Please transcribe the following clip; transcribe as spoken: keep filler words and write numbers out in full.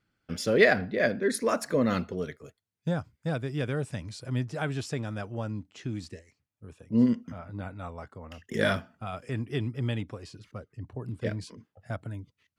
So yeah, yeah, there's lots going on politically. Yeah, yeah, th- yeah. There are things. I mean, I was just saying on that one Tuesday, there were things. Mm. Uh, not not a lot going on. Yeah, uh, in in in many places, but important things yeah. happening.